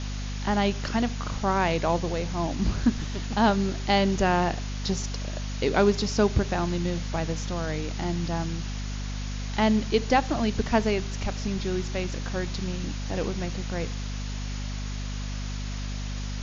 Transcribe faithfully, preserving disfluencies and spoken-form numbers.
and I kind of cried all the way home. um, and uh, just, it, I was just so profoundly moved by this story. And um, and it definitely, because I had kept seeing Julie's face, occurred to me that it would make a great